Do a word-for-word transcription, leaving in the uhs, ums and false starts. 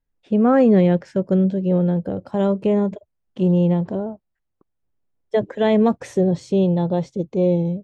ひまわりの約束の時もなんかカラオケの時になんか、じゃあクライマックスのシーン流してて、